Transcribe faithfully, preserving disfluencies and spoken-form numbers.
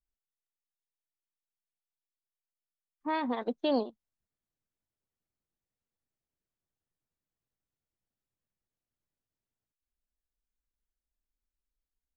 হ্যাঁ হ্যাঁ, আমি চিনি।